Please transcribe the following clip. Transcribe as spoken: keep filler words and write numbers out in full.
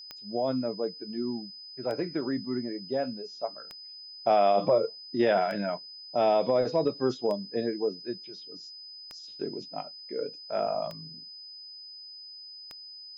it's one of like the new, because I think they're rebooting it again this summer. Uh, but yeah, I know. Uh, but I saw the first one, and it was it just was it was not good. Um,